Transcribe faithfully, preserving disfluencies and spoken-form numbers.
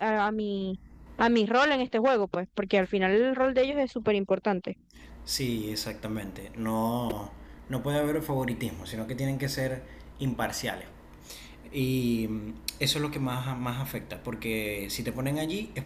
a, a mi, a mi rol en este juego, pues, porque al final el rol de ellos es súper importante. Sí, exactamente. No, no puede haber favoritismo, sino que tienen que ser imparciales. Y mm, eso es lo que más, más afecta, porque si te ponen allí es